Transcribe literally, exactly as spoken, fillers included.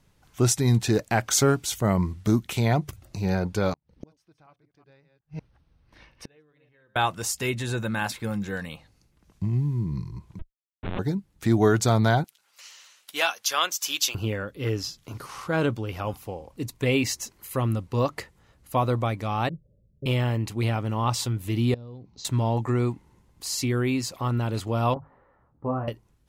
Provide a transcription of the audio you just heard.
listening to excerpts from boot camp. And uh, what's the topic today? Today we're going to hear about the stages of the masculine journey. Mm. Morgan, a few words on that? Yeah, John's teaching here is incredibly helpful. It's based from the book, Father by God, and we have an awesome video, small group series on that as well. But